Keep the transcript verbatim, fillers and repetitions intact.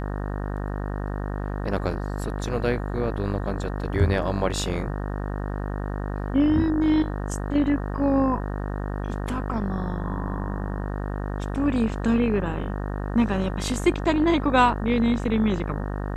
え、なんかそっちの大学はどんな感じだった？留年あんまりしん？留年してる子いたかな。一人二人ぐらい。なんかね、やっぱ出席足りない子が留年してるイメージかも。